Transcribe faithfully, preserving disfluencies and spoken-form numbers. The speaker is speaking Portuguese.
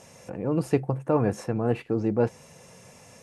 Eu não sei quanto tá, mas essa semana acho que eu usei bastante.